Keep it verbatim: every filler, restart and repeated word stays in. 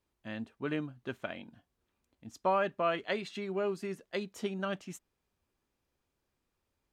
and William Dufayne. Inspired by H G Wells's eighteen ninety-six